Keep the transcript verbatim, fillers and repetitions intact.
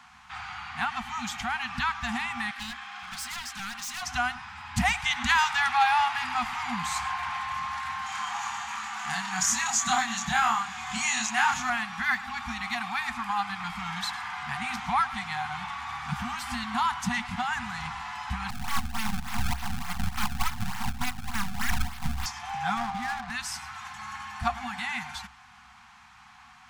Now Mahfouz trying to duck the haymaker. Seelstein to Seelstein. Taken down there by Ahmed Mahfouz. And Seelstein is down. He is now trying very quickly to get away from Ahmed Mahfouz. And he's barking at him. Mahfouz did not take kindly to his No, here this couple of games.